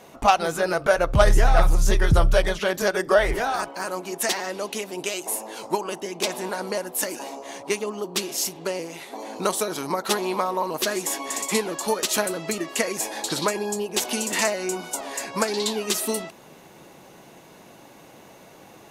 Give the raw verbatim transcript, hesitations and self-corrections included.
Partners in a better place. Yeah. Got some secrets I'm taking straight to the grave. Yeah. I, I don't get tired, no Kevin Gates. Roll at that gas and I meditate. Yeah, your little bitch, she bad. No surgery, my cream all on her face. In the court trying to beat the case. Cause many niggas keep hating. Many niggas fool.